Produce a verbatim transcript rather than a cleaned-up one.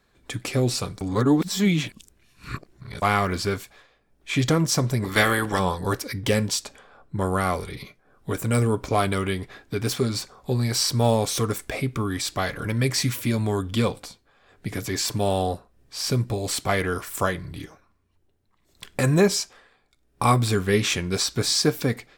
to kill something. Loud as if she's done something very wrong or it's against morality, with another reply noting that this was only a small sort of papery spider, and it makes you feel more guilt because a small, simple spider frightened you. And this observation, the specific